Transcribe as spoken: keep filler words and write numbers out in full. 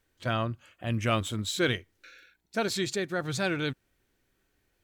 Town and Johnson City. Tennessee State Representative